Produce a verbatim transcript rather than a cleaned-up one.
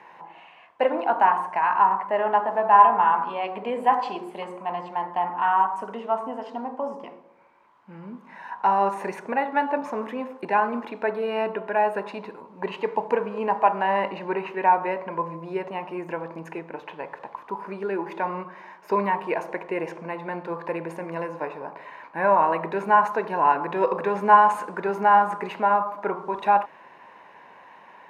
První otázka, a kterou na tebe, Báro, mám, je, kdy začít s risk managementem a co když vlastně začneme pozdě? Hmm. A s risk managementem samozřejmě v ideálním případě je dobré začít, když tě poprvé napadne, že budeš vyrábět nebo vyvíjet nějaký zdravotnický prostředek. Tak v tu chvíli už tam jsou nějaké aspekty risk managementu, které by se měly zvažovat. No jo, ale kdo z nás to dělá? Kdo, kdo, z nás, kdo z nás, když má pro počát